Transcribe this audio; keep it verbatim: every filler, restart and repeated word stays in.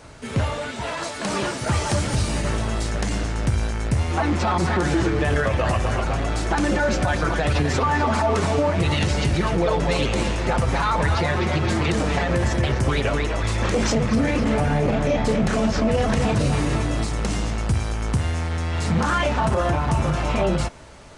I'm Tom Cruise, inventor of the Hug. I'm a nurse by profession, so I know how important it is to your well-being to have a power chair that gives you independence and freedom. It's a great ride, it didn't cost me a penny. My hover, hey.